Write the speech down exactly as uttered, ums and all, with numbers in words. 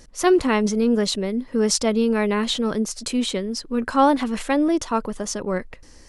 Sometimes an Englishman who was studying our national institutions would call and have a friendly talk with us at work.